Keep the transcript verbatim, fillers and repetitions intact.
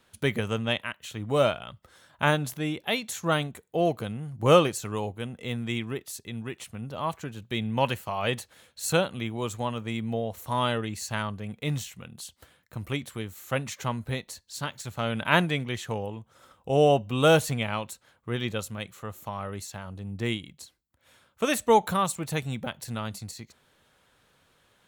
bigger than they actually were. And the eight-rank organ, Wurlitzer organ, in the Ritz in Richmond, after it had been modified, certainly was one of the more fiery-sounding instruments, complete with French trumpet, saxophone and English horn, or blurting out, really does make for a fiery sound indeed. For this broadcast, we're taking you back to nineteen sixty.